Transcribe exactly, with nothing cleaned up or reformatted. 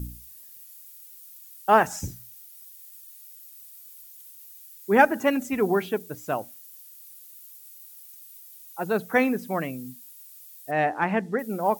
Us. We have the tendency to worship the self. As I was praying this morning, uh, I had written all